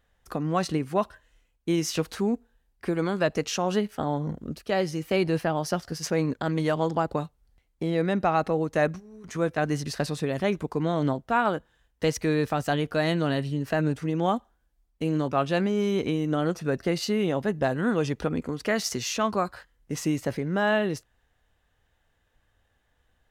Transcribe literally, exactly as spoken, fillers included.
comme moi je les vois, et surtout que le monde va peut-être changer. Enfin, en tout cas, j'essaye de faire en sorte que ce soit une, un meilleur endroit, quoi. Et même par rapport au tabou, tu vois, faire des illustrations sur les règles, pour comment on en parle, parce que ça arrive quand même dans la vie d'une femme tous les mois, et on n'en parle jamais, et normalement tu dois te cacher, et en fait, bah non, moi j'ai peur mais qu'on se cache, c'est chiant, quoi. Et c'est, ça fait mal.